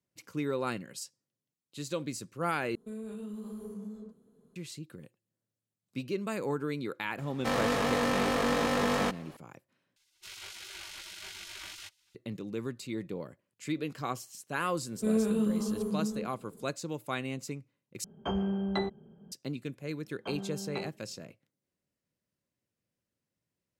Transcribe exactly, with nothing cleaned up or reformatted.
clear aligners. Just don't be surprised. Your secret. Begin by ordering your at-home impression kit for fourteen ninety-five and delivered to your door. Treatment costs thousands less than braces. Plus, they offer flexible financing, and you can pay with your H S A F S A.